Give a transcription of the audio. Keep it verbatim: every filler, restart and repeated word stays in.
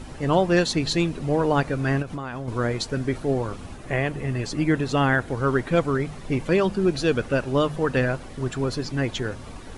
In all this he seemed more like a man of my own race than before, and in his eager desire for her recovery he failed to exhibit that love for death which was his nature.